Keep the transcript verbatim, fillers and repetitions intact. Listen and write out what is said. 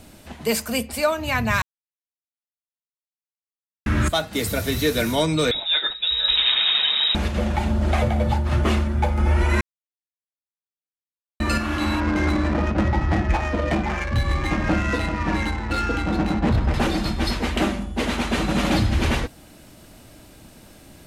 Descrizioni anali. Fatti e strategie del mondo e...